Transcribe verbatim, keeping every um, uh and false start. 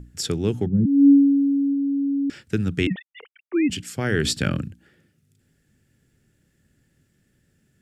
so local than the base at Firestone.